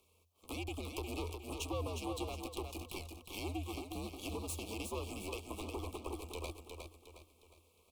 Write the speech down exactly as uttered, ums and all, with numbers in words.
வீடுகள் தவிர உஜ்வாலா யோஜனா திட்டத்தின் கீழ் ஏழைகளுக்கு இலவச எரிவாயு இணைப்புகள் வழங்கப்படுகின்றன.